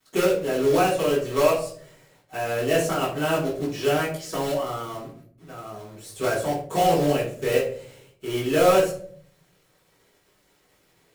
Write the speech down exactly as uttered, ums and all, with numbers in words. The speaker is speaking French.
que la loi sur le divorce euh, laisse en plan beaucoup de gens qui sont en, en situation conjoint de fait. Et là,